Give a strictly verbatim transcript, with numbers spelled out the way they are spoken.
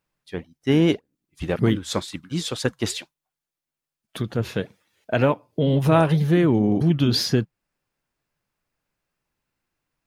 l'actualité, évidemment, oui. nous sensibilise sur cette question. Tout à fait. Alors, on va arriver au bout de cette